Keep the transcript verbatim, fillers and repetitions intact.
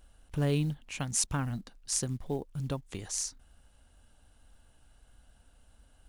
Plain, transparent, simple and obvious.